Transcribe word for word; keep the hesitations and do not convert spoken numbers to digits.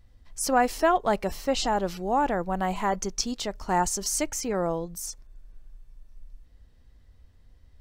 So I felt like a fish out of water when I had to teach a class of six-year-olds.